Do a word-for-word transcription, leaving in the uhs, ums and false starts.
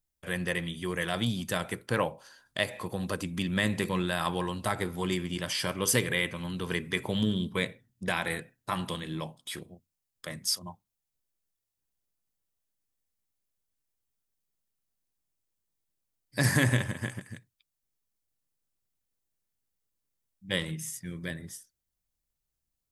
rendere migliore la vita, che però, ecco, compatibilmente con la volontà che volevi di lasciarlo segreto, non dovrebbe comunque dare tanto nell'occhio, penso, no? Benissimo, benissimo.